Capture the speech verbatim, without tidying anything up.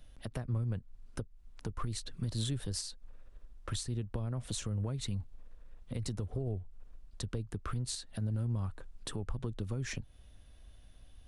At that moment, the, the priest Mentezufis, preceded by an officer in waiting, entered the hall to beg the prince and the nomarch to a public devotion.